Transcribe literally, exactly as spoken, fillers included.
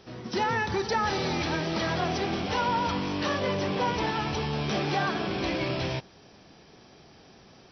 그 자리가 열어진다 하늘